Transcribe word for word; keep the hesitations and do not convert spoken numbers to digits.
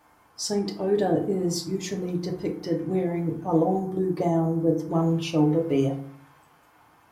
Saint Oda is usually depicted wearing a long blue gown with one shoulder bare.